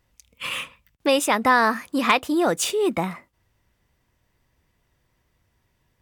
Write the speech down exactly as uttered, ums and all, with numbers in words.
没想到你还挺有趣的。